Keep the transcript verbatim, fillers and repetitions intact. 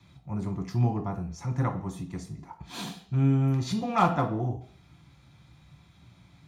어느 정도 주목을 받은 상태라고 볼 수 있겠습니다. 음, 신곡 나왔다고